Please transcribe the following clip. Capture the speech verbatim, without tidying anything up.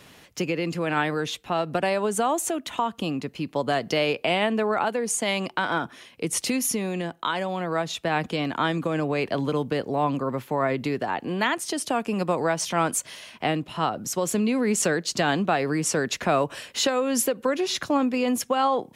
to get into an Irish pub, but I was also talking to people that day, and there were others saying, uh-uh, it's too soon. I don't want to rush back in. I'm going to wait a little bit longer before I do that. And that's just talking about restaurants and pubs. Well, some new research done by Research Co shows that British Columbians, well,